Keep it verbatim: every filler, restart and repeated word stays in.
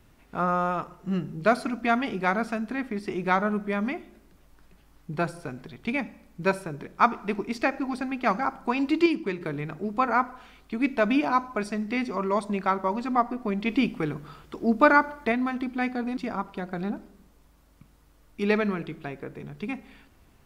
दस रुपया में ग्यारह संतरे, फिर से ग्यारह रुपया में दस संतरे, ठीक है, दस संतरे। अब देखो इस टाइप के क्वेश्चन में क्या होगा, आप क्वांटिटी इक्वल कर लेना ऊपर आप, क्योंकि तभी आप परसेंटेज और लॉस निकाल पाओगे जब आपकी क्वांटिटी इक्वल हो। तो ऊपर आप टेन मल्टीप्लाई कर देना, आप क्या कर लेना इलेवन मल्टीप्लाई कर देना, ठीक है।